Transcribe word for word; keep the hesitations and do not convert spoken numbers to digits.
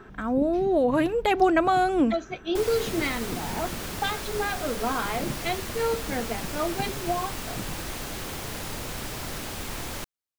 เอ้าเฮ้ยได้บุญนะมึง As the Englishman left, Fatima arrived and filled her vessel with water.